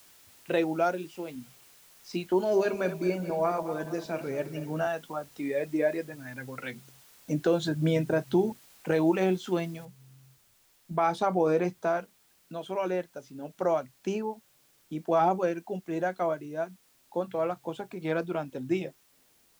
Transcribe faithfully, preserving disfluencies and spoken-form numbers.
regular el sueño. Si tú no duermes bien, no vas a poder desarrollar ninguna de tus actividades diarias de manera correcta. Entonces, mientras tú regules el sueño, vas a poder estar no solo alerta, sino proactivo y vas a poder cumplir a cabalidad con todas las cosas que quieras durante el día.